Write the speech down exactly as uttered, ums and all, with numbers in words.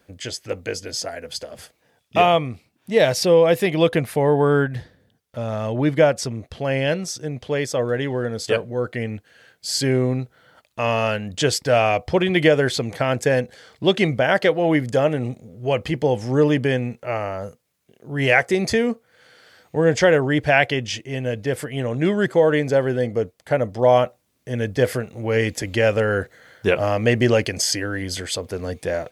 just the business side of stuff. Yeah. Um, yeah. So I think looking forward, uh, we've got some plans in place already. We're going to start yep. working soon on just uh, putting together some content, looking back at what we've done and what people have really been uh, reacting to. We're going to try to repackage in a different, you know, new recordings, everything, but kind of brought in a different way together. Yeah. Uh, maybe like in series or something like that.